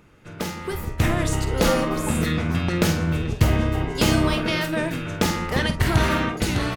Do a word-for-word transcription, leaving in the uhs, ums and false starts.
With pursed lips.